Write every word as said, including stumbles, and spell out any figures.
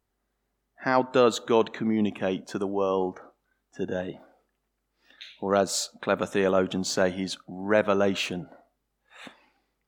How does God communicate to the world today? Or as clever theologians say, his revelation.